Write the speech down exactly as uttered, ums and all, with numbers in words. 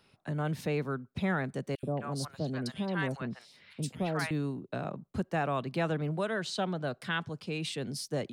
an unfavored parent that they don't, don't want to spend any time, time with, with and, and try to uh, put that all together. I mean, what are some of the complications that